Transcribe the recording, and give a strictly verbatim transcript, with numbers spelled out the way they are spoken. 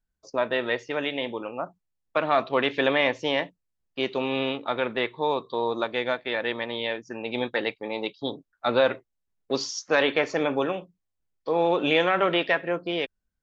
स्वाद है वैसी वाली नहीं बोलूंगा। पर हाँ, थोड़ी फिल्में ऐसी हैं कि तुम अगर देखो तो लगेगा कि अरे मैंने ये जिंदगी में पहले क्यों नहीं देखी। अगर उस तरीके से मैं बोलूँ तो लियोनार्डो डिकैप्रियो की